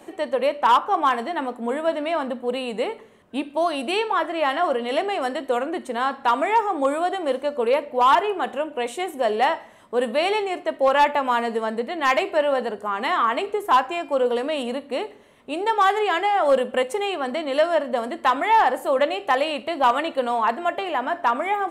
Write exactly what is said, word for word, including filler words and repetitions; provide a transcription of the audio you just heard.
அழுத்தத்துடைய தாக்கமானது நமக்கு முழுவதுமே வந்து புரியுது. இப்போ இதே மாதிரியான ஒரு நிலைமை வந்து தொடர்ந்துச்சுன்னா தமிழகம் முழுவதும் இருக்கக்கூடிய குவாரி மற்றும் கிரஷர்ஸ்கள்ல ஒரு வேலை நிறுத்த போராட்டமானது வந்துட்டு நடைபெறுவதற்கான அனைத்து சாத்தியக்கூறுகளுமே இருக்கு. இந்த மாதிரியான ஒரு பிரச்சனையை வந்து நிலவரதை வந்து தமிழக அரசு உடனே தலையிட்டு கவனிக்கணும். அது மட்டும் இல்லாம தமிழக